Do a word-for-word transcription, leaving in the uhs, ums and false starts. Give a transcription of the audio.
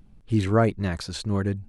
He's right, Naxa snorted.